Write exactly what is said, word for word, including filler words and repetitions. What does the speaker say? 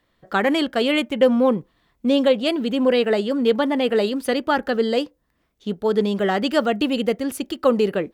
கடனில் கையெழுத்திடும் முன் நீங்கள் ஏன் விதிமுறைகளையும் நிபந்தனைகளையும் சரிபார்க்கவில்லை? இப்போது நீங்கள் அதிக வட்டி விகிதத்தில் சிக்கிக் கொண்டீர்கள்.